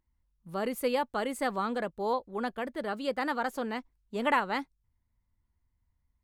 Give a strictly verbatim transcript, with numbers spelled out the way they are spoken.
வரிசையா பரிச வாங்குறப்போ உனக்கு அடுத்து ரவியத்தானே வர சொன்னேன். எங்கடா அவன்?